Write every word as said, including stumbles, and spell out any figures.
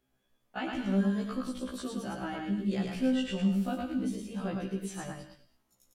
Weitere Rekonstruktionsarbeiten wie am Kirchturm folgten bis in die heutige Zeit.